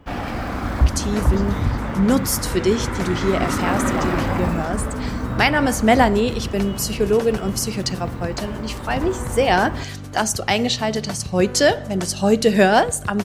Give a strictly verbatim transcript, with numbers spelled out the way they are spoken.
nutzt für dich, die du hier erfährst und die du hier hörst. Mein Name ist Melanie, ich bin Psychologin und Psychotherapeutin und ich freue mich sehr, dass du eingeschaltet hast heute, wenn du es heute hörst, am